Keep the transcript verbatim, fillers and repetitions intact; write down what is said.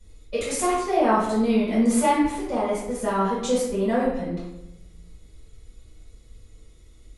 It was Saturday afternoon and the Semper Fidelis Bazaar had just been opened.